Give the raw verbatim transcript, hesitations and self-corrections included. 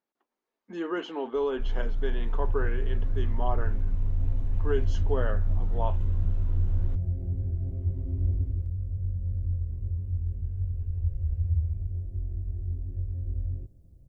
The original village has been incorporated into the modern grid square of Loughton.